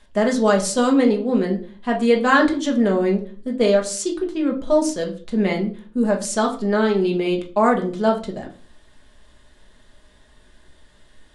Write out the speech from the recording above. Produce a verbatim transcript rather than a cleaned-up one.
That is why so many women have the advantage of knowing that they are secretly repulsive to men who have self-denyingly made ardent love to them.